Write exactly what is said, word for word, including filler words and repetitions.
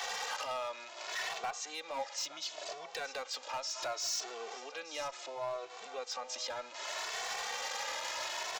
Ähm, was eben auch ziemlich gut dann dazu passt, dass äh, Odin ja vor über zwanzig Jahren